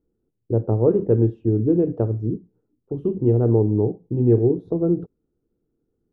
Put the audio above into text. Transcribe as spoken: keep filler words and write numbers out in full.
La parole est à Monsieur Lionel Tardy, pour soutenir l'amendement numéro cent vingt-trois.